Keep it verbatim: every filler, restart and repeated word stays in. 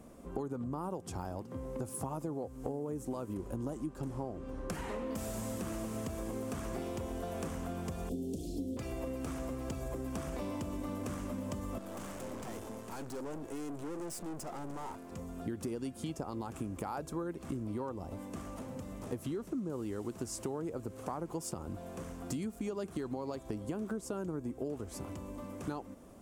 or the model child, the Father will always love you and let you come home. Hey, I'm Dylan, and you're listening to Unlocked, your daily key to unlocking God's Word in your life. If you're familiar with the story of the prodigal son, do you feel like you're more like the younger son or the older son? Now,